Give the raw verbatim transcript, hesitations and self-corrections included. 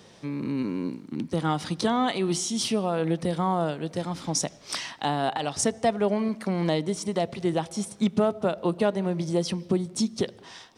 le terrain africain et aussi sur le terrain, le terrain français. Euh, alors cette table ronde qu'on a décidé d'appeler des artistes hip-hop au cœur des mobilisations politiques